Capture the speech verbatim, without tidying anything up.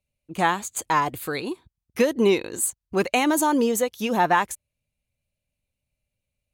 Podcasts ad-free? Good news. With Amazon Music, you have access